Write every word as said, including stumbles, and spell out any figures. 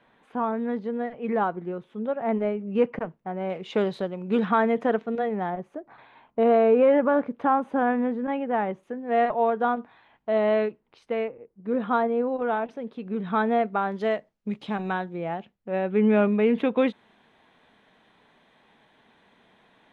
Sarnıcını illa biliyorsundur. Yani yakın. Yani şöyle söyleyeyim. Gülhane tarafından inersin. Ee, Yere Bakan Sarnıcı'na gidersin ve oradan e, işte Gülhane'ye uğrarsın ki Gülhane bence mükemmel bir yer. Ee, bilmiyorum benim çok hoş